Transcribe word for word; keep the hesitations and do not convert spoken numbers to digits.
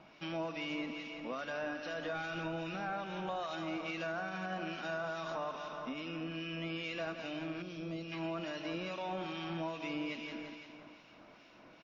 مبين ولا تجعلوا مع الله إلها آخر إني لكم منه نذير مبين